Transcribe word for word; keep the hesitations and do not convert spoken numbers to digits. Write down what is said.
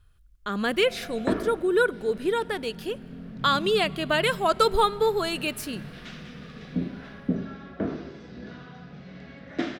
আমাদের সমুদ্রগুলোর গভীরতা দেখে আমি একেবারে হতভম্ব হয়ে গেছি!